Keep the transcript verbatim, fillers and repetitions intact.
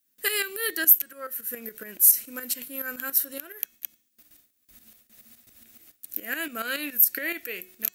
Hey, I'm gonna dust the door for fingerprints. You mind checking around the house for the owner? Yeah, I mind. It's creepy. No